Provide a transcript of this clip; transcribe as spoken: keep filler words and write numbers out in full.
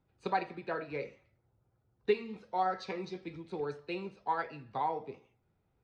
Somebody could be thirty-eight. Things are changing for you, Taurus. Things are evolving.